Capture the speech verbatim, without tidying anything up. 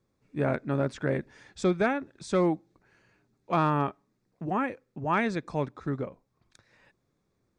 Yeah, no, that's great. So that, so uh, why why is it called Krugo?